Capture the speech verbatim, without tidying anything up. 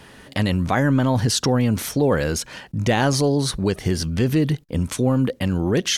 And environmental historian Flores dazzles with his vivid, informed, and rich